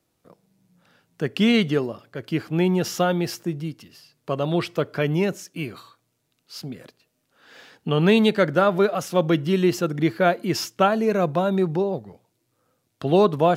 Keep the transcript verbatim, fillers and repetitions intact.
Такие дела, каких ныне сами стыдитесь, потому что конец их – смерть. Но ныне, когда вы освободились от греха и стали рабами Богу, плод ваш